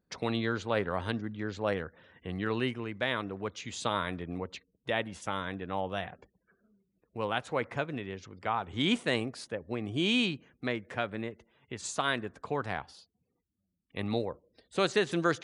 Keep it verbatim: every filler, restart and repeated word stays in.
twenty years later, one hundred years later, and you're legally bound to what you signed and what your daddy signed and all that. Well, that's the way covenant is with God. He thinks that when he made covenant, it's signed at the courthouse and more. So it says in verse